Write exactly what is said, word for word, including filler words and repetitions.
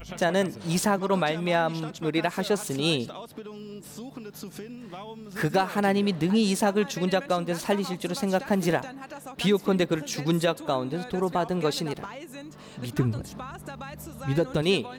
자는 이삭으로 말미암으리라 하셨으니 그가 하나님이 능히 이삭을 죽은 자 가운데서 살리실 줄을 생각한지라 비오컨대 그를 죽은 자 가운데서 도로 받은 것이니라. 믿은 거예요. 믿었더니